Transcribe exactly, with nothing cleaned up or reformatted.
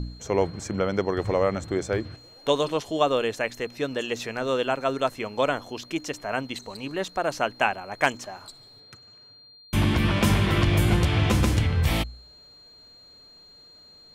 solo simplemente porque Fuenlabrada no estuviese ahí. Todos los jugadores, a excepción del lesionado de larga duración Goran Huskic, estarán disponibles para saltar a la cancha.